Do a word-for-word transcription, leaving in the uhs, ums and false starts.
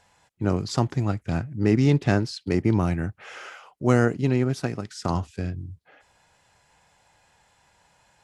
You know, something like that. Maybe intense, maybe minor, where, you know, you would say like soften